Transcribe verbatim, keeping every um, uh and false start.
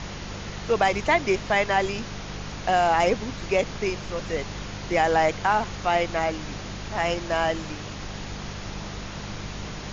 So by the time they finally uh, are able to get things sorted, they are like, ah, finally, finally.